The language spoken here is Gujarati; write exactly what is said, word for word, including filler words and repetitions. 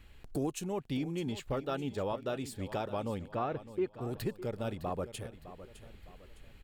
કોચનો ટીમની નિષ્ફળતાની જવાબદારી સ્વીકારવાનો ઇનકાર એ ક્રોધિત કરનારી બાબત છે.